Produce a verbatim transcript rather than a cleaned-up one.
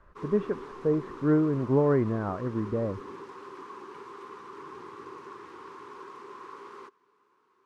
The bishop's face grew in glory now every day.